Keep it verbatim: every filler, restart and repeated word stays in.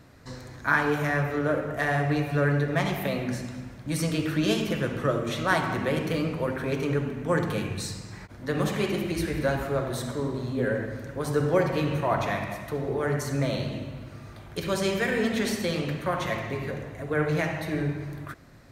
I have learned, uh, we've learned many things using a creative approach like debating or creating a board games. The most creative piece we've done throughout the school year was the board game project towards May. It was a very interesting project because, where we had to